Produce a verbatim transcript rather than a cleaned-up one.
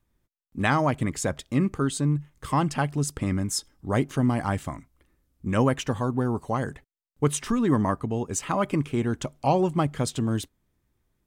Now I can accept in-person, contactless payments right from my iPhone. No extra hardware required. What's truly remarkable is how I can cater to all of my customers.